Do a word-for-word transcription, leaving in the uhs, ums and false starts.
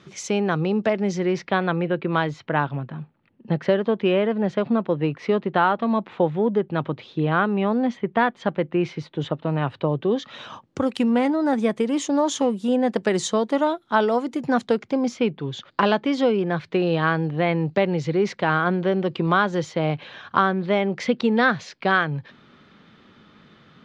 να μην παίρνεις ρίσκα, να μην δοκιμάζεις πράγματα. Να ξέρετε ότι οι έρευνες έχουν αποδείξει ότι τα άτομα που φοβούνται την αποτυχία μειώνουν αισθητά τις απαιτήσεις τους από τον εαυτό τους, προκειμένου να διατηρήσουν όσο γίνεται περισσότερα αλόβητη την αυτοεκτίμησή τους. Αλλά τι ζωή είναι αυτή αν δεν παίρνεις ρίσκα, αν δεν δοκιμάζεσαι, αν δεν ξεκινάς καν?